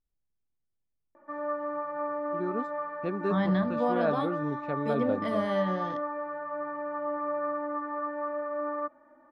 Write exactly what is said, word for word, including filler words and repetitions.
Biliyoruz. Hem de toplu Aynen. Bu taşıma arada ayarlıyoruz. Mükemmel benim bence. eee,